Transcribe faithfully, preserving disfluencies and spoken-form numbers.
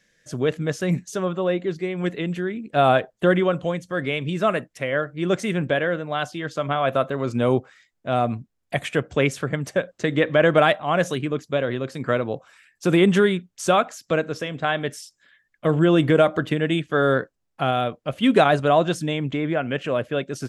with missing some of the Lakers game with injury. Uh, thirty-one points per game. He's on a tear. He looks even better than last year. Somehow I thought there was no um, extra place for him to, to get better, but I honestly, he looks better. He looks incredible. So the injury sucks, but at the same time, it's a really good opportunity for uh, a few guys, but I'll just name Davion Mitchell. I feel like this is